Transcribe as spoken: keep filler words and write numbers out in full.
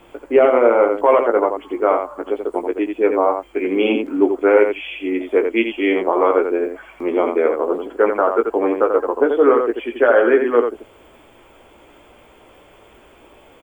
iar școala care va câștiga această competiție va primi lucrări și servicii în valoare de un milion de euro. Încercăm ca atât comunitatea profesorilor cât și cea a elevilor